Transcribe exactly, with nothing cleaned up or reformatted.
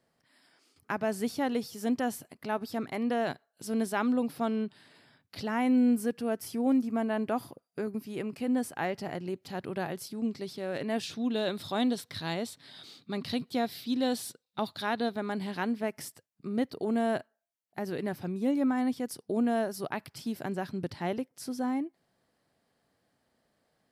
Aber sicherlich sind das, glaube ich, am Ende so eine Sammlung von kleinen Situationen, die man dann doch irgendwie im Kindesalter erlebt hat oder als Jugendliche in der Schule, im Freundeskreis. Man kriegt ja vieles, auch gerade wenn man heranwächst, mit, ohne, also in der Familie meine ich jetzt, ohne so aktiv an Sachen beteiligt zu sein.